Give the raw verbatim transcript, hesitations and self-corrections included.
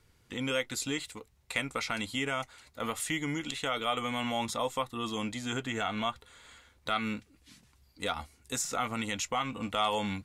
Indirektes Licht kennt wahrscheinlich jeder. Ist einfach viel gemütlicher, gerade wenn man morgens aufwacht oder so und diese Hütte hier anmacht, dann ja, ist es einfach nicht entspannt und darum